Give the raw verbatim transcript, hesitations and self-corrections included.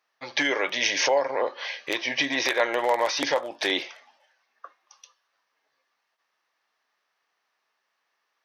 La peinture digiforme est utilisée dans le bois massif abouté.